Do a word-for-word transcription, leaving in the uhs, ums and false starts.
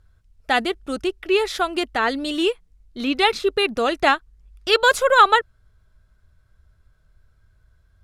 তাদের প্রতিক্রিয়ার সঙ্গে তাল মিলিয়ে লিডারশিপের দলটা এ বছরও আমার